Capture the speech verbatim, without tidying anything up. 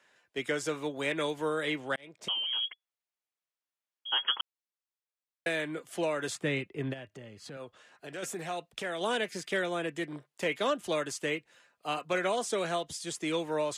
because of a win over a ranked team and Florida State in that day. So it doesn't help Carolina because Carolina didn't take on Florida State, uh, but it also helps just the overall